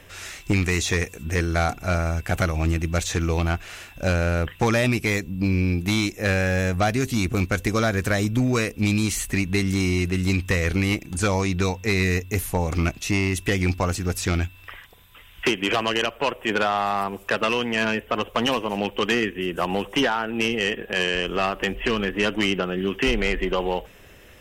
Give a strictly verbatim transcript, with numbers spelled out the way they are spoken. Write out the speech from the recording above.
invece della uh, Catalogna, di Barcellona. Uh, polemiche mh, di uh, vario tipo, in particolare tra i due ministri degli, degli interni, Zoido e, e Forn. Ci spieghi un po' la situazione? Sì, diciamo che i rapporti tra Catalogna e Stato spagnolo sono molto tesi da molti anni e eh, la tensione si acuita negli ultimi mesi dopo